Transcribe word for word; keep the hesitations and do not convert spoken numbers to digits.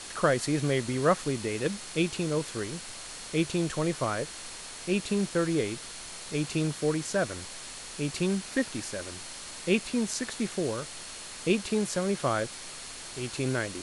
crises may be roughly dated eighteen oh three, eighteen twenty-five, eighteen thirty-eight, eighteen forty-seven, eighteen fifty-seven, eighteen sixty-four, eighteen seventy-five, eighteen ninety.